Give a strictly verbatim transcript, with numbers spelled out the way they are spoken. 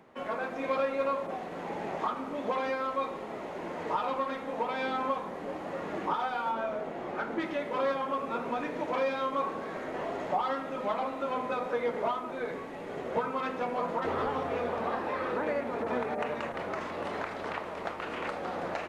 കടച്ചി പറയണം, അൻപ് കുറയാമൽ, அரவணைப்பு குறையாமல், நம்பிக்கை குறையாமல், நன் மதிப்பு குறையாமல் வாழ்ந்து வளர்ந்து வந்த அத்தகைய பாங்கு பொன்மனை சம்பத்